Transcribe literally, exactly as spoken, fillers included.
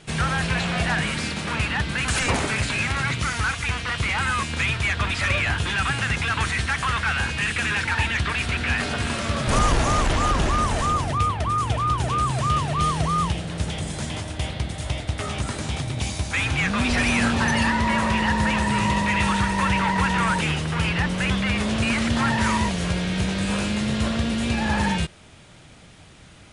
Todas las unidades. Unidad veinte, persiguiendo a Aston Martin plateado. veinte a comisaría. La banda de clavos está colocada cerca de las cabinas turísticas. veinte a comisaría. Adelante, unidad veinte. Tenemos un código cuatro aquí. Unidad veinte, diez cuatro.